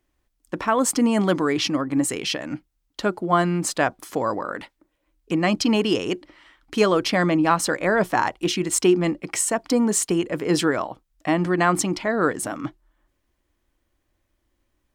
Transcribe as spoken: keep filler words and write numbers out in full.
The Palestinian Liberation Organization took one step forward. In nineteen eighty-eight, P L O chairman Yasser Arafat issued a statement accepting the state of Israel and renouncing terrorism.